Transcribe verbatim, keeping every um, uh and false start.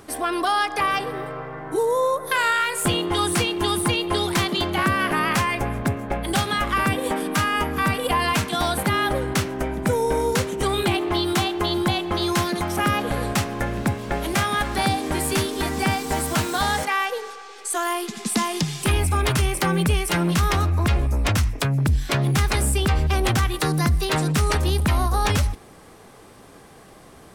One more time. Ooh, I see to, see to, see to every time. And oh my, I, I, I, I like your style. Ooh, you make me, make me, make me wanna try. And now I beg to see you dance just one more time. So I say, dance for me, dance for me, dance for me. Oh, oh. I never seen anybody do the things you do before.